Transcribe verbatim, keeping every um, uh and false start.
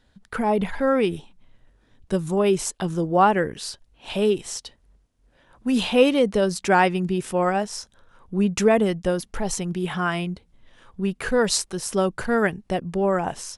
cried, "Hurry!" The voice of the waters, "Haste!" We hated those driving before us. We dreaded those pressing behind. We cursed the slow current that bore us.